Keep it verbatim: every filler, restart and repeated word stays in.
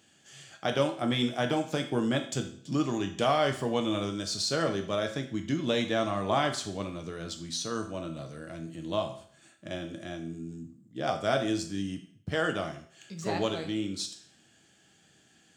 I don't, I mean, I don't think we're meant to literally die for one another necessarily, but I think we do lay down our lives for one another as we serve one another and in love. And, and yeah, that is the paradigm exactly. for what it means.